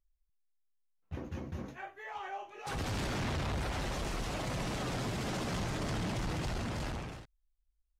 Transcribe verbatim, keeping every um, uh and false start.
F B I, open up!